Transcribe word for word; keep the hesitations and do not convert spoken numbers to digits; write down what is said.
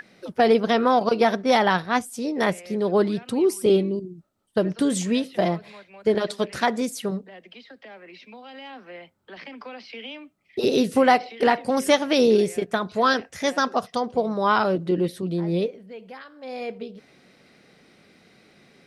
Il fallait vraiment regarder à la racine, à ce qui nous relie tous, et nous sommes tous juifs, euh, c'est notre tradition. Et il faut la, la conserver, et c'est un point très important pour moi euh, de le souligner.